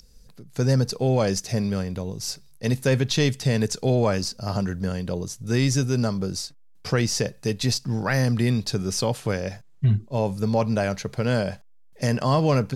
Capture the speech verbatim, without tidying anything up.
For them, it's always ten million dollars. And if they've achieved ten, it's always one hundred million dollars. These are the numbers preset. They're just rammed into the software mm. of the modern day entrepreneur. And I want to